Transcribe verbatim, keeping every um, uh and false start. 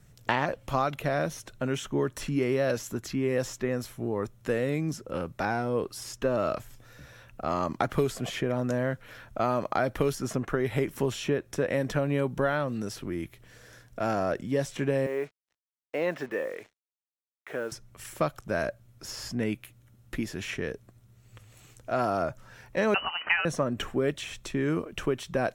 At podcast underscore T A S. The T A S stands for Things About Stuff. Um, I post some shit on there. Um, I posted some pretty hateful shit to Antonio Brown this week. Uh, yesterday and today. Because fuck that snake piece of shit. Uh, anyway, it's on Twitch too. Twitch dot